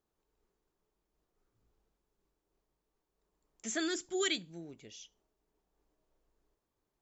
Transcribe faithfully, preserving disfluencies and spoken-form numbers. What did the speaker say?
ты со мной спорить будешь